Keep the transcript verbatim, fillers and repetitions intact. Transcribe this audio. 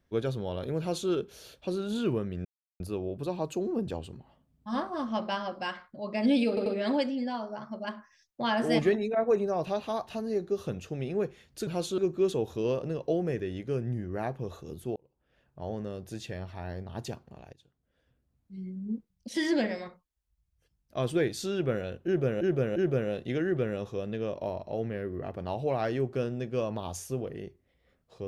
个叫什么了，因为它是它是日文名字，我不知道它中文叫什么。啊，好吧，好吧，我感觉有有缘会听到的吧，好吧，哇塞，我觉得你应该会听到他，他他那些歌很出名，因为这个他是个歌手和那个欧美的一个女 rapper 合作，然后呢，之前还拿奖了来着。嗯，是日本人吗？啊，对，是日本人，日本人，日本人，日本人，一个日本人和那个呃欧美 rapper，然后后来又跟那个马思唯